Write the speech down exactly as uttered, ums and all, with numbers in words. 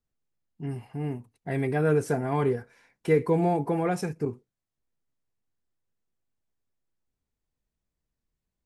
Ujú. A mí me encanta el de zanahoria. ¿Qué, cómo, cómo lo haces tú?